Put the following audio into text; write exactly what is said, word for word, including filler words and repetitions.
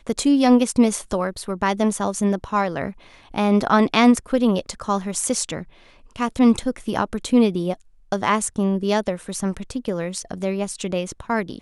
The two youngest Miss Thorpes were by themselves in the parlour, and on Anne's quitting it to call her sister, Catherine took the opportunity of asking the other for some particulars of their yesterday's party.